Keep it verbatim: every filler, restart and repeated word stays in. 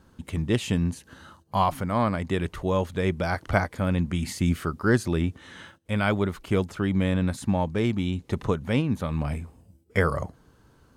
conditions off and on. I did a twelve-day backpack hunt in B C for grizzly, and I would have killed three men and a small baby to put veins on my arrow.